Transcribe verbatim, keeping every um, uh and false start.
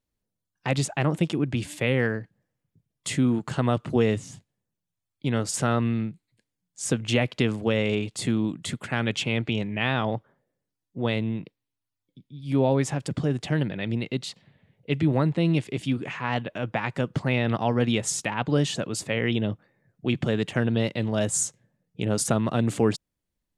I just, I don't think it would be fair to come up with, you know, some subjective way to, to crown a champion now when you always have to play the tournament. I mean, it's, it'd be one thing if, if you had a backup plan already established that was fair. You know, we play the tournament unless, you know, some unforeseen